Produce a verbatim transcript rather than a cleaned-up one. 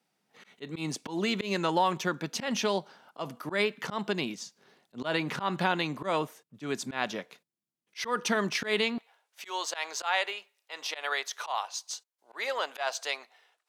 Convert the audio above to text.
It means believing in the long-term potential of great companies and letting compounding growth do its magic. Short-term trading fuels anxiety and generates costs. Real investing